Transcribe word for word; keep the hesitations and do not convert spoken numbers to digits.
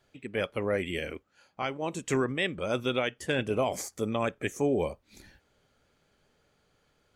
Think about the radio. I wanted to remember that I'd turned it off the night before.